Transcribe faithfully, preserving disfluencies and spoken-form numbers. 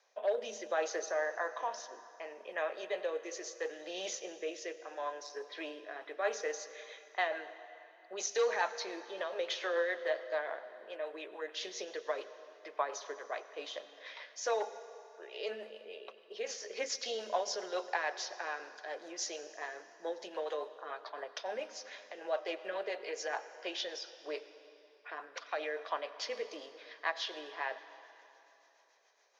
all these devices are, are costly. And, you know, even though this is the least invasive amongst the three uh, devices, um, we still have to, you know, make sure that, uh, you know, we, we're choosing the right device for the right patient. So in his, his team also looked at um, uh, using uh, multimodal uh, connectomics, and what they've noted is that patients with um, higher connectivity actually had